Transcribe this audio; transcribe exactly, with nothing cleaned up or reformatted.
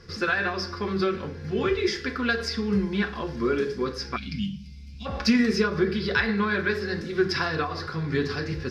was dabei rauskommen soll, obwohl die Spekulationen mehr auf World at War zwei liegen. Ob dieses Jahr wirklich ein neuer Resident Evil Teil rauskommen wird, halte ich für